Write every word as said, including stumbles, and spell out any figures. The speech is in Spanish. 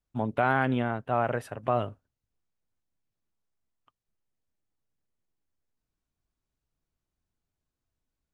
montaña, estaba resarpado.